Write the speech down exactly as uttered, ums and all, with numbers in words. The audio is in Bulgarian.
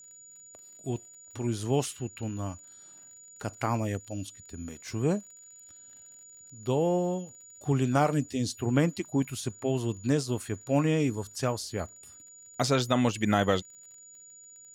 от производството на катана, японските мечове, до кулинарните инструменти, които се ползват днес в Япония и в цял свят. Аз сега знам, може би най-важно.